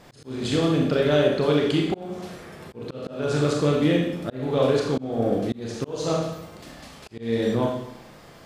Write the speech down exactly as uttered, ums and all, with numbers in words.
disposición, entrega de todo el equipo por tratar de hacer las cosas bien. Hay jugadores como Vinestrosa que no